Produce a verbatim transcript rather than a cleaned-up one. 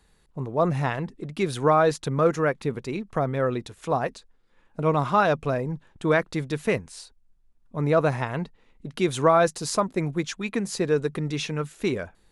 On the one hand, it gives rise to motor activity, primarily to flight, and on a higher plane to active defense. On the other hand, it gives rise to something which we consider the condition of fear.